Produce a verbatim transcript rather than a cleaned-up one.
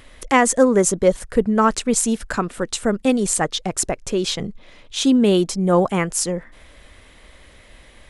As Elizabeth could not receive comfort from any such expectation, she made no answer.